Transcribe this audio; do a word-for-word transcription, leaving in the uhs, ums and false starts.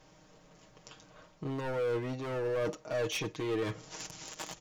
Новое видео Влад А четыре.